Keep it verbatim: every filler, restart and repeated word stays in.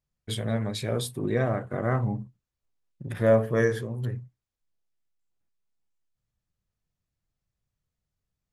Suena demasiado estudiada, carajo. Qué fea fue eso, hombre.